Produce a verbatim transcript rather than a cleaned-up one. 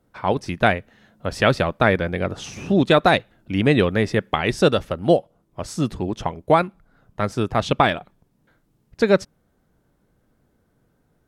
好几袋呃小小袋的那个塑胶袋，里面有那些白色的粉末啊，试图闯关，但是他失败了。这个